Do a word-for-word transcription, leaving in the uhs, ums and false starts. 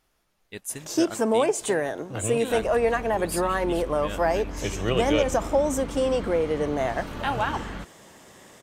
keeps the moisture in. Mm-hmm. So you think, oh, you're not going to have a dry meatloaf, right? It's really then good. There's a whole zucchini grated in there. Oh, wow.